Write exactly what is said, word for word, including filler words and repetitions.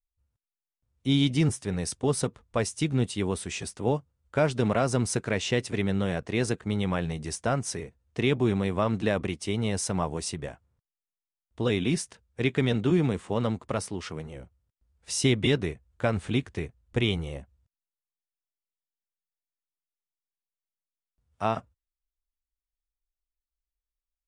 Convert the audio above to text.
И единственный способ постигнуть его существо – каждым разом сокращать временной отрезок минимальной дистанции, требуемой вам для обретения самого себя. Плейлист, рекомендуемый фоном к прослушиванию. Все беды, конфликты, прения. А.